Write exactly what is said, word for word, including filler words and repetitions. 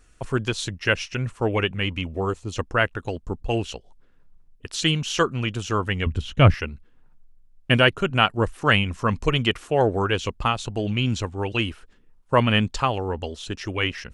offered this suggestion for what it may be worth as a practical proposal. It seems certainly deserving of discussion, and I could not refrain from putting it forward as a possible means of relief from an intolerable situation.